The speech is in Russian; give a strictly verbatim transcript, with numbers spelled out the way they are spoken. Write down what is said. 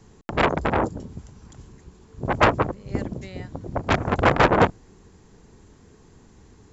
вербия